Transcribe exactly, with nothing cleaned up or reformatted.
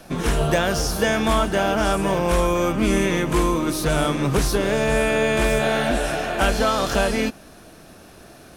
دست مادرمو میبوسم حسین از آخرین